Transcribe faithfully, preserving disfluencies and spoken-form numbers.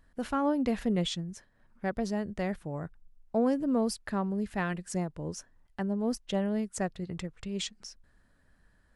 The following definitions represent, therefore, only the most commonly found examples and the most generally accepted interpretations.